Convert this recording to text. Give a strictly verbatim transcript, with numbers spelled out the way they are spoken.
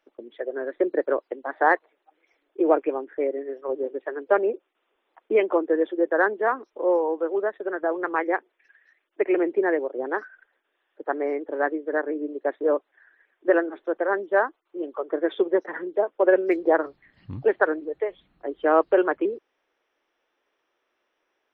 com això que no era sempre, però hem passat, igual que vam fer en les olles de Sant Antoni, i en comptes de suc de taronja o beguda s'ha donat una malla de clementina de Borriana, que també entrarà dins de la reivindicació de la nostra taronja, i en comptes de suc de taronja podrem menjar les tarongetes. Això pel matí.